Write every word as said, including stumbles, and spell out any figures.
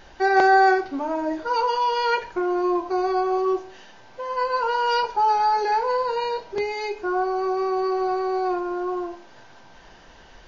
Let my heart grow old, never let me go.